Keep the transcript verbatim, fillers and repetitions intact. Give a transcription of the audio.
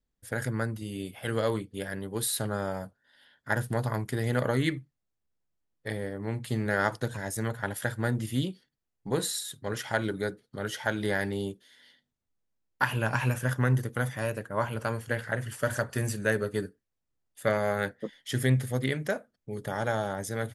فراخ المندي حلوة قوي يعني. بص انا عارف مطعم كده هنا قريب، آه، ممكن اخدك اعزمك على فراخ مندي فيه. بص ملوش حل بجد، ملوش حل يعني. احلى احلى فراخ مندي تاكلها في حياتك، او احلى طعم فراخ. عارف الفرخة بتنزل دايبة كده. فشوف انت فاضي امتى وتعالى اعزمك